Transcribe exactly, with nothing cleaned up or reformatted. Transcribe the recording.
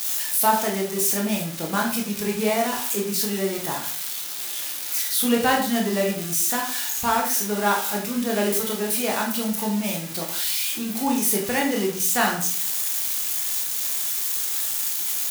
fatta di addestramento, ma anche di preghiera e di solidarietà. Sulle pagine della rivista, Parks dovrà aggiungere alle fotografie anche un commento in cui, se prende le distanze